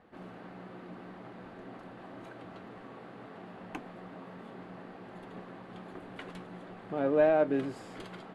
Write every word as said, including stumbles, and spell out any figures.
My lab is